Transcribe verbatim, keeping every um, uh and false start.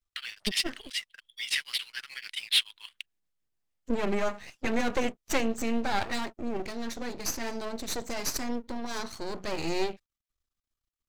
对，这东西我以前我从来都没有听说过。有没有有没有被震惊到？然后你刚刚说到一个山东，就是在山东啊、河北